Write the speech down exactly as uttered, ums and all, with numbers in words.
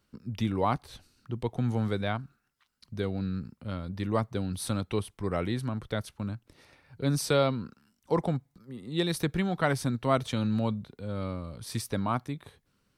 diluat, după cum vom vedea, de un, uh, diluat de un sănătos pluralism, am putea spune. Însă, oricum, el este primul care se întoarce în mod uh, sistematic